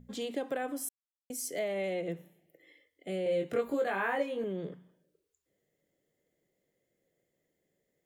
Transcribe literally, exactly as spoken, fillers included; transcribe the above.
dica para vocês é, é, procurarem